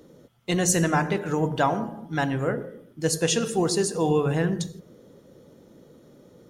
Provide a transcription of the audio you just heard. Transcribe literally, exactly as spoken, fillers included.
In a cinematic rope-down maneuver, the Special Forces overwhelmed